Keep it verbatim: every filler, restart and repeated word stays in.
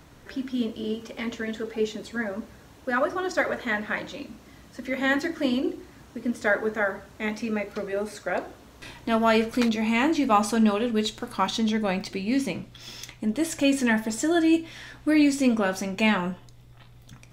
P P E to enter into a patient's room, we always want to start with hand hygiene. So if your hands are clean, we can start with our antimicrobial scrub. Now while you've cleaned your hands, you've also noted which precautions you're going to be using. In this case, in our facility, we're using gloves and gown.